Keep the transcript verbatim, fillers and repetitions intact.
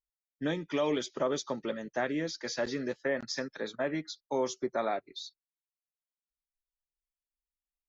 No inclou les proves complementàries que s'hagin de fer en centres mèdics o hospitalaris.